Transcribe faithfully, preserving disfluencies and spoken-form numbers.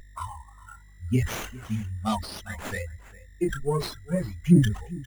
Ah, yes, the mouse, my friend. It was very beautiful.